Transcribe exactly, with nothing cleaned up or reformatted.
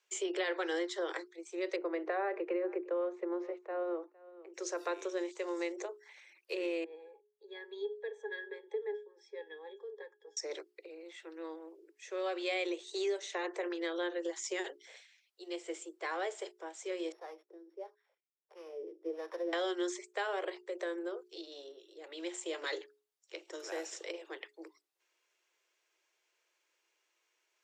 Sí, claro, bueno, de hecho al principio te comentaba que creo que todos hemos estado en tus zapatos en este momento. Eh, y a mí personalmente me funcionó el contacto cero. Eh, yo no, yo había elegido ya terminar la relación y necesitaba ese espacio y esa distancia que del otro lado no se estaba respetando y, y a mí me hacía mal. Entonces, Claro. eh, bueno,